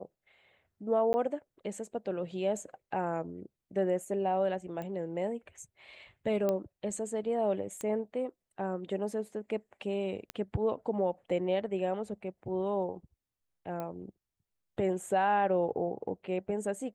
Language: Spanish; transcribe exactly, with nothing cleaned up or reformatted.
No aborda esas patologías am, desde este lado de las imágenes médicas, pero esa serie de adolescente, am, yo no sé usted qué, qué, qué pudo como obtener, digamos, o qué pudo am, pensar o, o, o qué piensa así,